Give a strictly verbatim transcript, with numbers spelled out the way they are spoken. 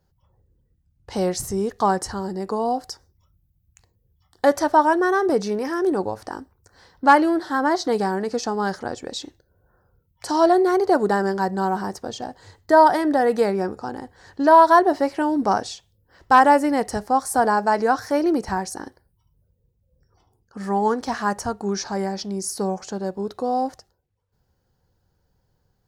پرسی قاطعانه گفت اتفاقا منم به جینی همینو گفتم. ولی اون همش نگرانه که شما اخراج بشین. تا حالا ندیده بودم اینقدر ناراحت باشه. دائم داره گریه میکنه. لااقل به فکر اون باش. بعد از این اتفاق سال اولیا خیلی میترسن. رون که حتی گوشهایش نیز سرخ شده بود گفت